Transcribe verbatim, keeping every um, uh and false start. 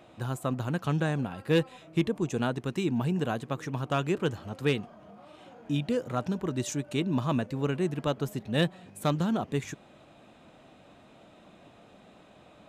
දහස් සන්ධාන කණ්ඩායම් නායක හිටපු ජනාධිපති මහින්ද රාජපක්ෂ මහතාගේ ප්‍රධානත්වයෙන්. ඊට රත්නපුර දිස්ත්‍රික්කයෙන් මහා මැතිවරණයට ඉදිරිපත්ව සිටින සන්ධාන අපේක්ෂක